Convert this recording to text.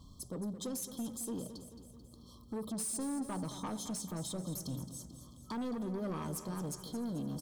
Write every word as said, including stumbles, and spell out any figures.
but we just can't see it. We're consumed by the harshness of our circumstance, unable to realize God is carrying us